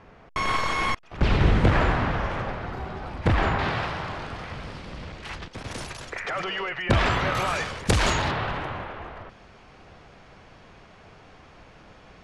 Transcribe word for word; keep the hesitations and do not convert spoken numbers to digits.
Counter U A V up, stand live.